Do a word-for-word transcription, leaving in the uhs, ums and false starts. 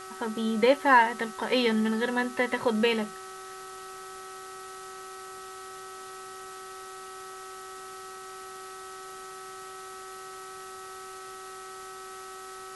فبيدافع تلقائيا من غير ما انت تاخد بالك.